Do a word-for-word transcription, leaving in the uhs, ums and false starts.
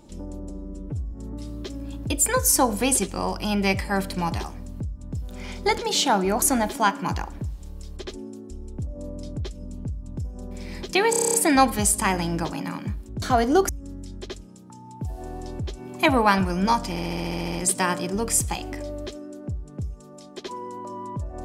It's not so visible in the curved model. Let me show you also on a flat model. There is an obvious styling going on. How it looks, everyone will notice that it looks fake.